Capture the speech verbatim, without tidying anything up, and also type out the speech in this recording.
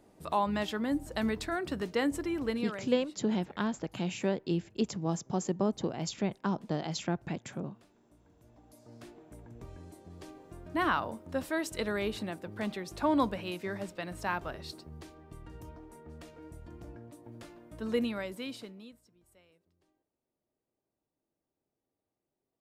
all measurements and return to the density linear range. He claimed to have asked the cashier if it was possible to extract out the extra petrol. Now, the first iteration of the printer's tonal behavior has been established. The linearization needs to be